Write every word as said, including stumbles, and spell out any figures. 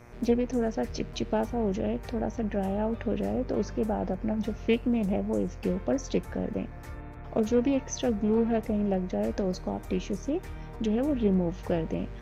जब ये थोड़ा-सा चिपचिपा सा हो जाए, थोड़ा-सा ड्राई आउट हो जाए, तो उसके बाद अपना जो फिग मेल है वो इसके ऊपर स्टिक कर दें। और जो भी एक्स्ट्रा ग्लू है कहीं लग जाए तो उसको आप टिश्यू से जो है वो रिमूव कर दें।